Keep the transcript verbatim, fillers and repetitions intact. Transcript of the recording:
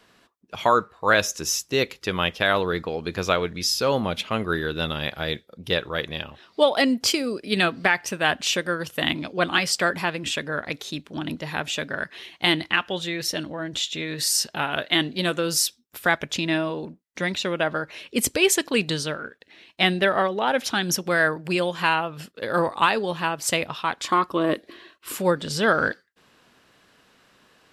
hard pressed to stick to my calorie goal because I would be so much hungrier than I, I get right now. Well, and two, you know, back to that sugar thing, when I start having sugar, I keep wanting to have sugar, and apple juice and orange juice, uh, and, you know, those Frappuccino drinks or whatever, it's basically dessert. And there are a lot of times where we'll have, or I will have, say, a hot chocolate for dessert.